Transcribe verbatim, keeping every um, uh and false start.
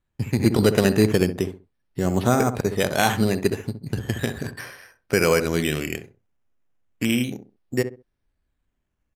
y completamente diferente. Y vamos a apreciar. Ah, no mentira. Pero bueno, muy bien, muy bien. Y de-